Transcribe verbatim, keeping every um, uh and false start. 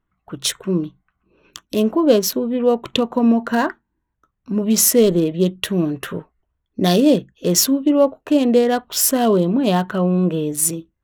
ku kikumi. Enkuba esuubirwa okutokomoka mu biseera eby'ettuntu naye esuubirwa okukendeera ku ssaawa emu ey'akawungeezi.